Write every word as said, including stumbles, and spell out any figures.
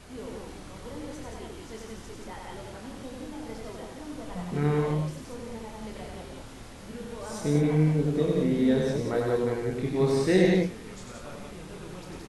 Hum, sim, entendi. Assim, mais ou menos o que você